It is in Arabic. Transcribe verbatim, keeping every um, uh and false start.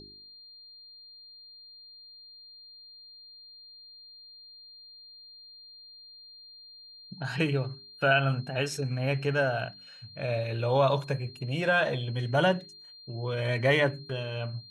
ايوه فعلا تحس ان هي كده، آه، اللي هو اختك الكبيره اللي من البلد وجايه